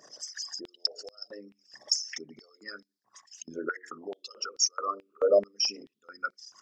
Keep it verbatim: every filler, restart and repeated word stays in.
Give it a little flattening. Good to go again. These are great for little touch-ups right on, right on the machine. Don't even have to